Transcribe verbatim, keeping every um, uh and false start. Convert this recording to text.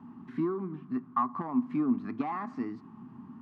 fumes, I'll call them fumes, the gases